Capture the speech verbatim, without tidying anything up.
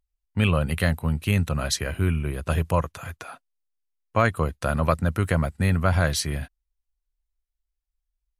milloin ikään kuin kiintonaisia hyllyjä tai portaita. Paikoittain ovat ne pykälät niin vähäisiä,